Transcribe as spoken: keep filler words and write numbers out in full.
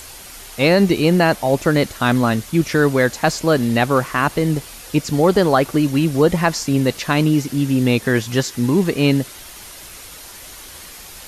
And in that alternate timeline future where Tesla never happened, it's more than likely we would have seen the Chinese E V makers just move in